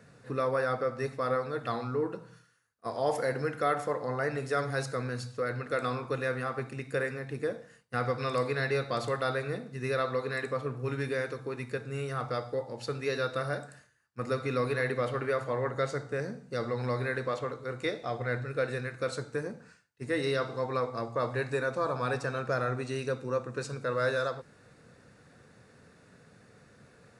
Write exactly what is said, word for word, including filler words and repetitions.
खुला हुआ, यहाँ पे आप देख पा रहे होंगे download of admit card for online exam has commenced. तो एडमिट कार्ड डाउनलोड कर लिया, अब यहाँ पे क्लिक करेंगे, ठीक है। यहाँ पे अपना लॉगिन आईडी और पासवर्ड डालेंगे। यदि अगर आप लॉगिन आईडी पासवर्ड भूल भी गए तो कोई दिक्कत नहीं है, यहाँ पे आपको ऑप्शन दिया जाता है, मतलब कि लॉगिन आईडी पासवर्ड भी आप फॉरवर्ड कर सकते हैं, या आप लोग लॉगिन आईडी पासवर्ड करके आप अपना एडमिट कार्ड जनरेट कर सकते हैं, ठीक है। यही आपको आपको अपडेट देना था, और हमारे चैनल पर आर आर बी जेईई का पूरा प्रिपरेशन करवाया जा रहा है।